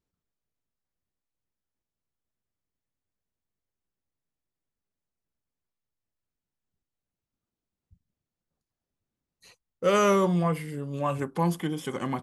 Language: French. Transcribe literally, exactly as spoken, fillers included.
Euh, moi, je, moi, je pense que ce serait un match